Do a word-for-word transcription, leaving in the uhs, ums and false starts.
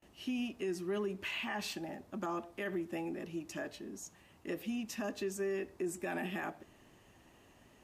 He is really passionate about everything that he touches. If he touches it, it's gonna happen.